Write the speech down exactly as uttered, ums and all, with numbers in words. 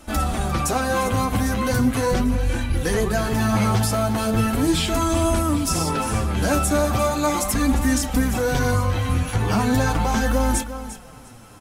Tired of the blame game. Lay down your arms and ammunitions. Let everlasting peace prevail, and let bygones